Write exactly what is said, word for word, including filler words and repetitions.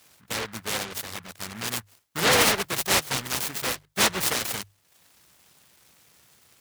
that would be great if I had that kind of money. You really want to get the full time, not just a two percent.